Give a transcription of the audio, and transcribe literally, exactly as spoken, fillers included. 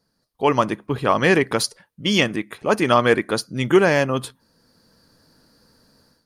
kolmandik Põhja-Ameerikast, viiendik Ladina-Ameerikast ning ülejäänud